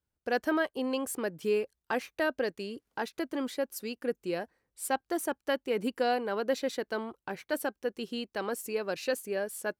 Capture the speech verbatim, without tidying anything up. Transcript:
प्रथम इन्निङ्ग्स् मध्ये अष्ट प्रति अष्टत्रिंशत् स्वीकृत्य सप्तसप्तत्यधिक नवदशशतं अष्टसप्ततिः तमस्य वर्षस्य सत्